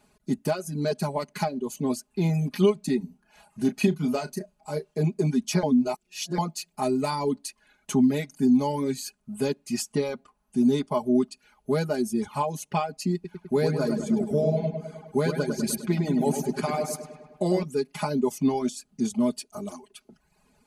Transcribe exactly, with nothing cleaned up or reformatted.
It doesn't matter what kind of noise, including the people that are in, in the church not allowed to make the noise that disturb the neighborhood, whether it's a house party, whether it's your home, whether it's the spinning of the cars, all that kind of noise is not allowed.